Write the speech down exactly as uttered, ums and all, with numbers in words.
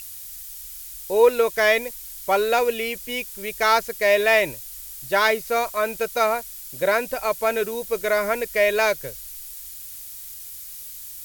ओ लोकनि पल्लव लिपिक विकास कयलनि, जाहिसँ अन्ततः ग्रन्थ अपन रूप ग्रहण कयलक।